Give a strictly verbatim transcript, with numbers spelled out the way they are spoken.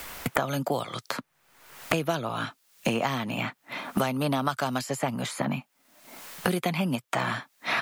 että olen kuollut. Ei valoa, ei ääniä, vain minä makaamassa sängyssäni. Yritän hengittää,